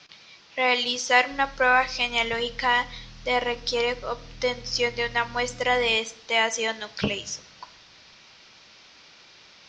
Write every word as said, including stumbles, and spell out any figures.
Realizar una prueba genealógica de requiere obtención de una muestra de este ácido nucleico.